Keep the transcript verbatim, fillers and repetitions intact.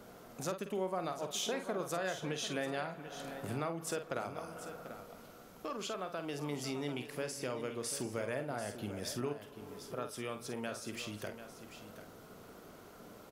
zatytułowana o trzech rodzajach myślenia w nauce prawa. Poruszana tam jest między innymi kwestia owego suwerena, jakim jest lud pracujący w miastach i wsi i tak.